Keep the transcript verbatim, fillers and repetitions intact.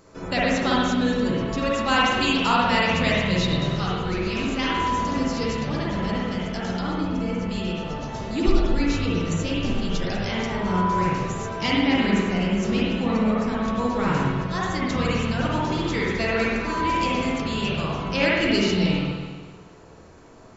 that responds smoothly to its five-speed automatic transmission. A premium sound system is just one of the benefits of owning this vehicle. You will appreciate the safety feature of anti-lock brakes and memory settings make for a more comfortable ride. Plus, enjoy these notable features that are included in this vehicle: air conditioning,